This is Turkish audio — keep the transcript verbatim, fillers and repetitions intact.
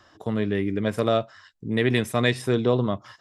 konuyla ilgili. Mesela ne bileyim sana hiç söyledi oldu mu?